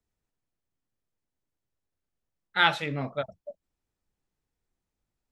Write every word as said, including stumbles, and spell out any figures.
Ah, sí, no, claro.